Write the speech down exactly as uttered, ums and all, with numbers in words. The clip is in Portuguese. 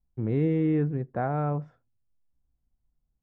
mesmo e tal.